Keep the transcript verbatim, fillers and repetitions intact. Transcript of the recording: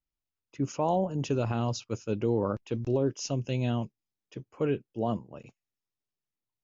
To fall into the house with the door, to blurt something out, to put it bluntly.